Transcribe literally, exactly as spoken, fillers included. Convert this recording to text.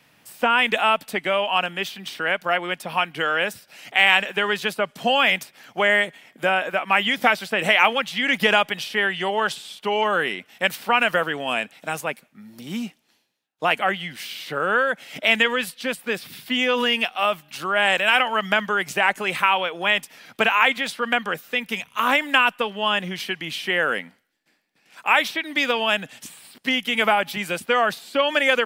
signed up to go on a mission trip, right? We went to Honduras, and there was just a point where the, the my youth pastor said, hey, I want you to get up and share your story in front of everyone. And I was like, me? Like, are you sure? And there was just this feeling of dread. And I don't remember exactly how it went, but I just remember thinking, I'm not the one who should be sharing. I shouldn't be the one speaking about Jesus. There are so many other